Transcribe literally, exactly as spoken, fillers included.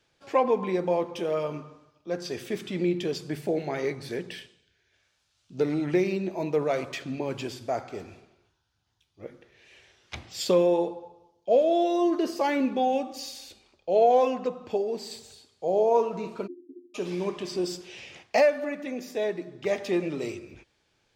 Probably about, um, let's say, fifty meters before my exit, the lane on the right merges back in, right? So all the signboards, all the posts, all the construction notices, everything said get in lane.